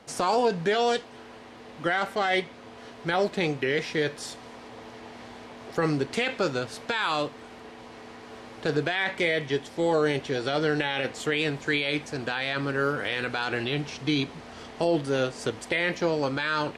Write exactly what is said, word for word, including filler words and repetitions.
solid billet graphite melting dish. It's from the tip of the spout to the back edge, it's four inches. Other than that, it's three and three eighths in diameter and about an inch deep. Holds a substantial amount